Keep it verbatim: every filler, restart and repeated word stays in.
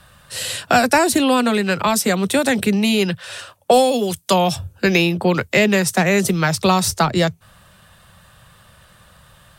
Täysin luonnollinen asia, mutta jotenkin niin outo niin kuin ennen sitä ensimmäistä lasta ja